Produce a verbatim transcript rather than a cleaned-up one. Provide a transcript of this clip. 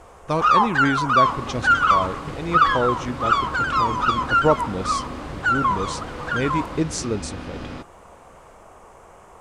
Without any reason that could justify, any apology that could atone for the abruptness, the rudeness, nay, the insolence of it.